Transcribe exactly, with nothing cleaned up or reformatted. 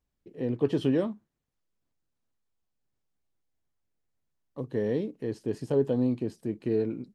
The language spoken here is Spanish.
¿El coche es suyo? Ok, este, sí sabe también que, este, que el-